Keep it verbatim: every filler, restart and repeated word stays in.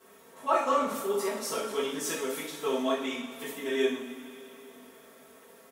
Quite low for forty episodes when you consider a feature film might be fifty million